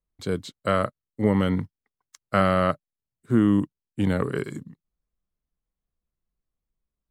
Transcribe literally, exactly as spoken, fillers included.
uh, woman uh, who, you know,